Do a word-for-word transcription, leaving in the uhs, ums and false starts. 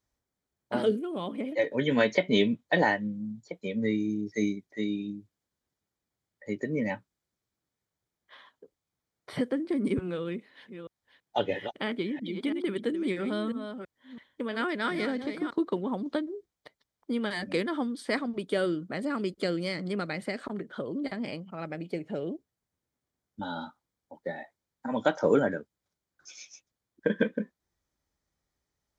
Ờ, Ừ, nó ngộ vậy. ờ, ủa, nhưng mà trách nhiệm ý là trách nhiệm thì thì thì thì tính như nào? Sẽ tính cho nhiều người, Ô kê, rồi. à, chị với chị chính thì bị tính nhiều hơn. Nhưng mà nói thì nói vậy thôi chứ cuối cuối cùng cũng hổng tính. Nhưng mà, kiểu, nó hông sẽ hông bị trừ, bạn sẽ hông bị trừ nha, nhưng mà bạn sẽ không được thưởng chẳng hạn, hoặc là bạn bị trừ thưởng. Ờ, ô kê, hông mà có thưởng là được.